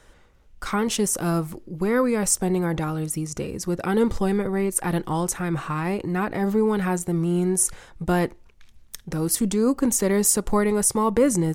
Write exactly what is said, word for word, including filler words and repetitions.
conscious of where we are spending our dollars these days. With unemployment rates at an all-time high, not everyone has the means, but those who do, consider supporting a small business.